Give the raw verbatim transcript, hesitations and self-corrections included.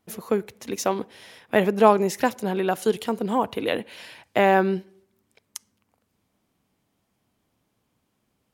för sjukt liksom, vad är det för dragningskraft den här lilla fyrkanten har till er. Um,